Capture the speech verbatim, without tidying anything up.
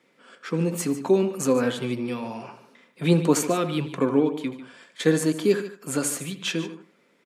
що вони цілком залежні від нього. Він послав їм пророків, через яких засвідчив,